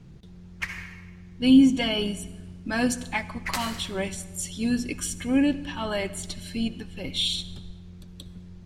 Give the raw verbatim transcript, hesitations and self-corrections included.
These days, most aquaculturists use extruded pellets to feed the fish.